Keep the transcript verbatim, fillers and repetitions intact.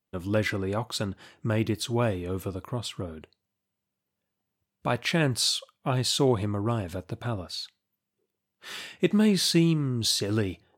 of leisurely oxen made its way over the crossroad. By chance I saw him arrive at the palace. It may seem silly